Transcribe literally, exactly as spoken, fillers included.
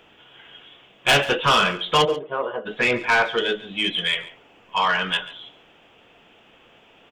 At the time, Stallman's account had the same password as his username, R M S.